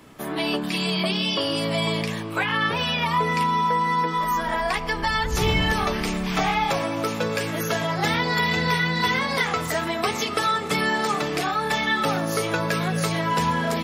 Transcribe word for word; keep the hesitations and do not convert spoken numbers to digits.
Make it even brighter. That's what I like about you. Hey, that's what I like, like, like, like, like. Tell me what you gonna do. Know that I want you, want you.